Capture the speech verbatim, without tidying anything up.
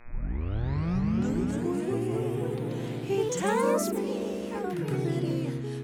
He tells me I'm pretty,